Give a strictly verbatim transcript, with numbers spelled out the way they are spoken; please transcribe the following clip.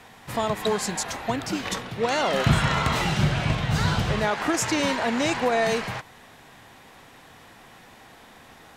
Final Four since twenty twelve. And now Christine Anigwe